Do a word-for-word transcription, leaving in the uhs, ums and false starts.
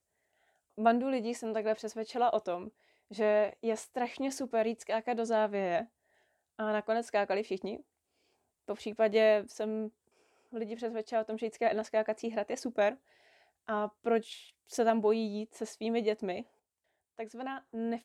Bandu lidí jsem takhle přesvědčila o tom, že je strašně super jít skákat do závěje a nakonec skákali všichni. Po případě jsem lidi přesvědčila o tom, že jít na skákací hrad je super a proč se tam bojí jít se svými dětmi. Takzvaná